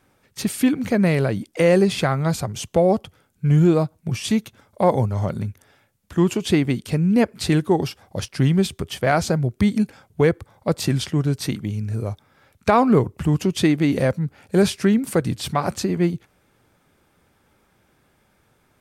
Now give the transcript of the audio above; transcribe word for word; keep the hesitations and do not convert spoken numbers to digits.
til filmkanaler i alle genrer som sport, nyheder, musik og underholdning. Pluto T V kan nemt tilgås og streames på tværs af mobil, web og tilsluttede tv-enheder. Download Pluto T V-appen eller stream for dit smart-tv